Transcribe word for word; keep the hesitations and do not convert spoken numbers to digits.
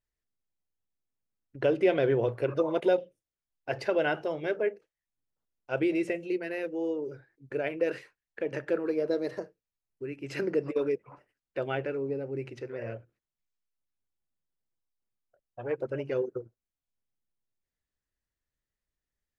गलतियां मैं भी बहुत करता हूँ, मतलब अच्छा बनाता हूँ मैं, बट अभी रिसेंटली मैंने वो ग्राइंडर का ढक्कन उड़ गया था मेरा, पूरी किचन गंदी हो गई थी, टमाटर हो गया था पूरी किचन में यार। हमें पता नहीं क्या हुआ तो।